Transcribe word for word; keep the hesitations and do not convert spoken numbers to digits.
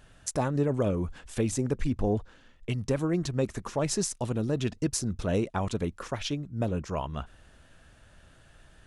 stand in a row, facing the people, endeavouring to make the crisis of an alleged Ibsen play out of a crashing melodrama.